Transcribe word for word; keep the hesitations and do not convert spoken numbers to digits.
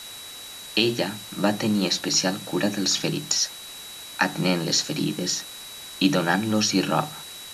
Ella va tenir especial cura dels ferits, atenent les ferides i donant-los-hi roba.